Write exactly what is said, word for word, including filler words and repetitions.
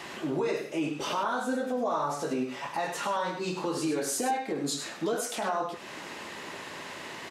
with a positive velocity at time equals zero seconds, let's calculate